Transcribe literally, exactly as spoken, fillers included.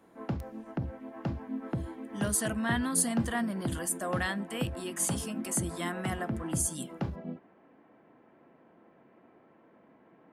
Los hermanos entran en el restaurante y exigen que se llame a la policía.